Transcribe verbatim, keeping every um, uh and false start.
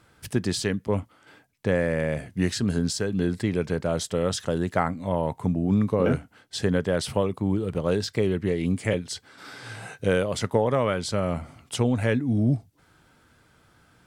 efter december, da virksomheden selv meddeler, at der er større skred i gang, og kommunen går, ja. sender deres folk ud, og beredskabet bliver indkaldt. Og så går der jo altså to og en halv uge,